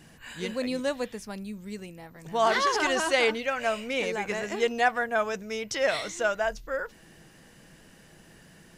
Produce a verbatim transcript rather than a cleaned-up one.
You, when you live with this one, you really never know. Well, I was just going to say, and you don't know me because it. you never know with me too. So that's perfect.